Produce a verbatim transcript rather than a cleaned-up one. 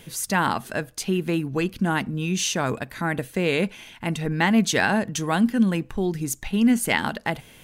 Staff of T V weeknight news show A Current Affair and her manager drunkenly pulled his penis out at